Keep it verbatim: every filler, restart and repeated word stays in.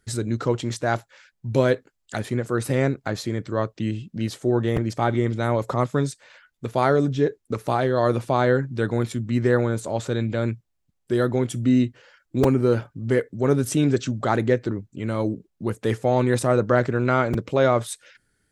This is a new coaching staff, but I've seen it firsthand. I've seen it throughout the these four games, these five games now of conference. The Fire are legit. The Fire are the Fire. They're going to be there when it's all said and done. They are going to be one of the one of the teams that you got to get through. You know, if they fall on your side of the bracket or not in the playoffs,